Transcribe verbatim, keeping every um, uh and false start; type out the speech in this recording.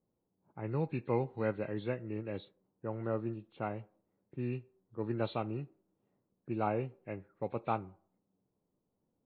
I know people who have the exact name as Yong Melvin Yik Chye, P Govindasamy Pillai and Robert Tan.